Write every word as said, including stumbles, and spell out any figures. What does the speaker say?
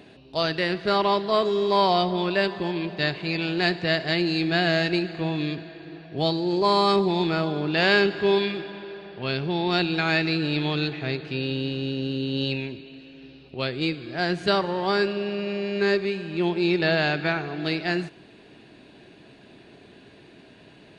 قد فرض الله لكم تحلة أيمانكم والله مولاكم وهو العليم الحكيم. وإذ أسر النبي إلى بعض أزواجه